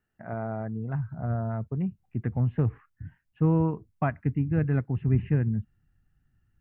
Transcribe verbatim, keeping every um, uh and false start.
uh, ni lah uh, apa ni kita conserve. So part ketiga adalah conservation.